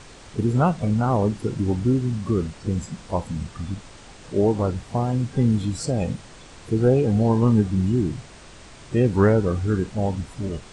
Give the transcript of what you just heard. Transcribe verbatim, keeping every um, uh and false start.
It is not by knowledge that you will do good things often repeated, or by the fine things you say, for they are more learned than you. They have read or heard it all before.